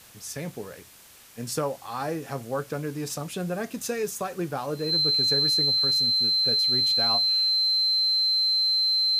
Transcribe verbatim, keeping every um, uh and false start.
sample rate. And so I have worked under the assumption that I could say it's slightly validated because every single person that, that's reached out